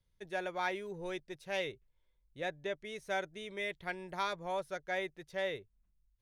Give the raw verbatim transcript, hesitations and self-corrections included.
जलवायु होइत छै, यद्यपि सर्दीमे ठण्ढा भऽ सकैत छै।